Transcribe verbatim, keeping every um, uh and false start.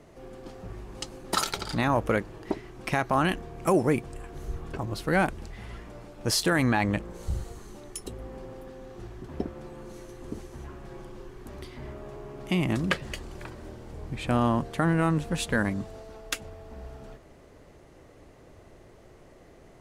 Now I'll put a cap on it. Oh, wait. Almost forgot. The stirring magnet. And we shall turn it on for stirring.